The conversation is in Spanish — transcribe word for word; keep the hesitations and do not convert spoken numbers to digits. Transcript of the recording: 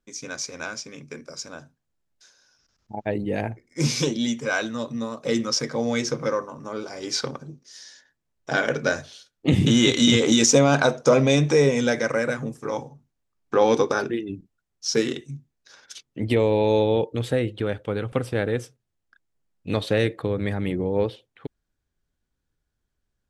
y sin hacer nada, sin intentar hacer nada. Ah, ya. Y literal, no, no, ey, no sé cómo hizo, pero no, no la hizo, man. La verdad. Y, y, y ese man actualmente en la carrera es un flojo. Flojo total. Sí. Sí. Yo, no sé, yo después de los parciales, no sé, con mis amigos